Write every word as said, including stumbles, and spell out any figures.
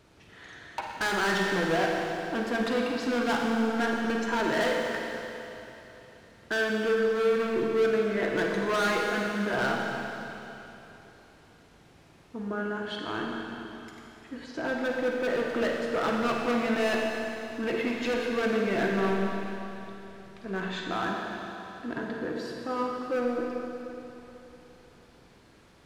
Um, I just love it. And so I'm taking some of that metallic and just really running it like right under on my lash line. Just to add like a bit of glitz, but I'm not bringing it, I'm literally just running it along the lash line. And add a bit of sparkle.